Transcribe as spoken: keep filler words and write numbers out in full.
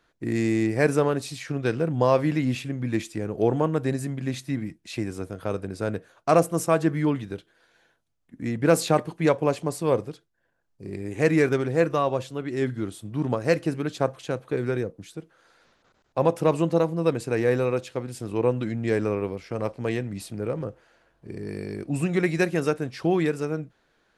Ee, her zaman için şunu derler. Mavi ile yeşilin birleştiği, yani ormanla denizin birleştiği bir şeydi zaten Karadeniz. Hani arasında sadece bir yol gider. Ee, biraz çarpık bir yapılaşması vardır. Ee, her yerde böyle, her dağ başında bir ev görürsün. Durma. Herkes böyle çarpık çarpık evler yapmıştır. Ama Trabzon tarafında da mesela yaylalara çıkabilirsiniz. Oranın da ünlü yaylaları var. Şu an aklıma gelmiyor isimleri ama. Ee, Uzungöl'e giderken zaten çoğu yer zaten